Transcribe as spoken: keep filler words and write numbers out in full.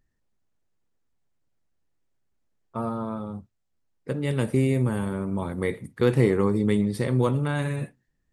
Ờ, tất nhiên là khi mà mỏi mệt cơ thể rồi thì mình sẽ muốn